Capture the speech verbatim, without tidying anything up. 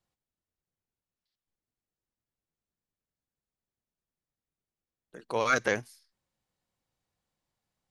El cohete.